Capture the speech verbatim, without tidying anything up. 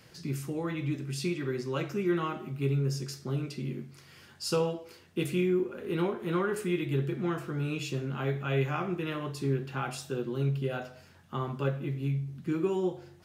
before you do the procedure, because likely you're not getting this explained to you. So if you, in, or, in order for you to get a bit more information, I, I haven't been able to attach the link yet, um, but if you Google